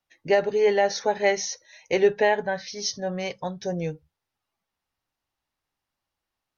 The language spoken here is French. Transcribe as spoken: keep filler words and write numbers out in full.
Gabriela Suárez est le père d'un fils nommé Antonio.